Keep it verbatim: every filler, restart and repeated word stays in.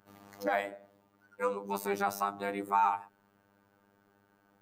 Bem, eu, você já sabe derivar.